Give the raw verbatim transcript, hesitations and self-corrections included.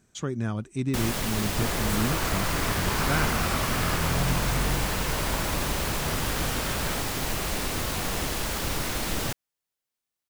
right now at eight eight eight, one minute. Back.